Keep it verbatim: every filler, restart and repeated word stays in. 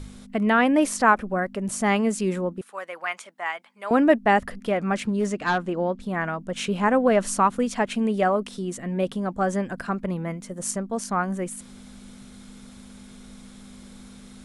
At nine, they stopped work and sang as usual before they went to bed. No one but Beth could get much music out of the old piano, but she had a way of softly touching the yellow keys and making a pleasant accompaniment to the simple songs they sang.